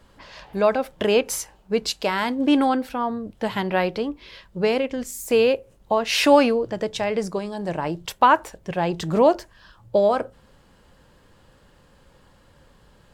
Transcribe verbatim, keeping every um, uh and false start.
lot of traits which can be known from the handwriting, where it will say or show you that the child is going on the right path, the right growth, or